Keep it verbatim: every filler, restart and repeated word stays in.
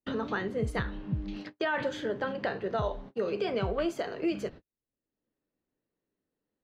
的环境下。第二就是当你感觉到有一点点危险的预警，